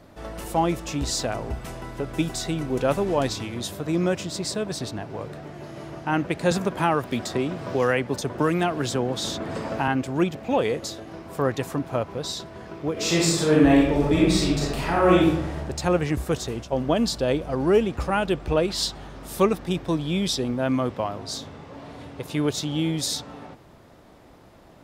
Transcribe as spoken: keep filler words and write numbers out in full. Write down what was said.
five G cell that B T would otherwise use for the emergency services network. And because of the power of B T, we're able to bring that resource and redeploy it for a different purpose, which is to enable the B B C to carry the television footage on Wednesday, a really crowded place full of people using their mobiles. If you were to use